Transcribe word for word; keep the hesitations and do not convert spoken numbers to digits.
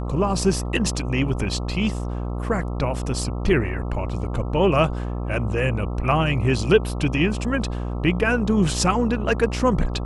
Colossus instantly with his teeth cracked off the superior part of the cupola, and then, applying his lips to the instrument, began to sound it like a trumpet.